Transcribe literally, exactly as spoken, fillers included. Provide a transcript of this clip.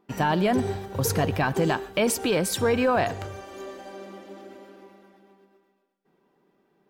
Italian o scaricate la S B S Radio app.